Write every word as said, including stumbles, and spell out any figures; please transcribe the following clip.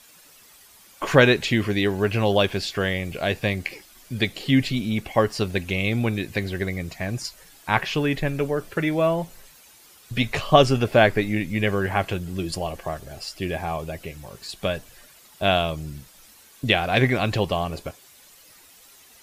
credit to for the original Life is Strange, I think the Q T E parts of the game, when things are getting intense, actually tend to work pretty well because of the fact that you you never have to lose a lot of progress due to how that game works. But um, yeah, I think Until Dawn is better.